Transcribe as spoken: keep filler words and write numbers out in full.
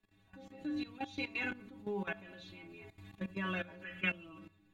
Tinha uma chineira muito boa, aquela chineira, aquela, aquela